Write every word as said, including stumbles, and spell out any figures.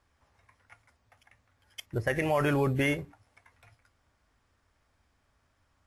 The second module would be